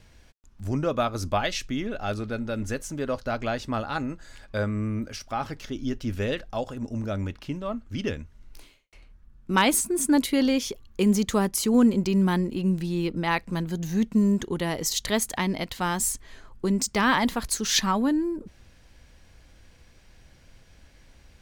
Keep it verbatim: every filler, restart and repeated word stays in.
Wunderbares Beispiel, also dann, dann setzen wir doch da gleich mal an. Ähm, Sprache kreiert die Welt, auch im Umgang mit Kindern. Wie denn? Meistens natürlich in Situationen, in denen man irgendwie merkt, man wird wütend oder es stresst einen etwas. Und da einfach zu schauen,